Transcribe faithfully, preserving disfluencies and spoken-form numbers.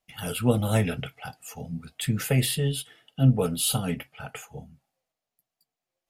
It has one island platform with two faces and one side platform.